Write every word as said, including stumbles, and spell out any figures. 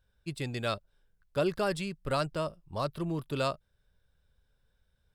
కి చెందిన కల్కాజీ ప్రాంత మాతృమూర్తుల